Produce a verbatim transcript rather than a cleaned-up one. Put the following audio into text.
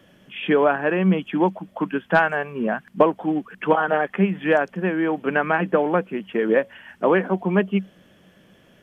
شێوە هەرێمێکی وەکو کوردستانە نییە بەڵکو تواناکەی زیاترەوێ و بنەمای دەوڵەتێکێوێ ئەوەی حکوومەتی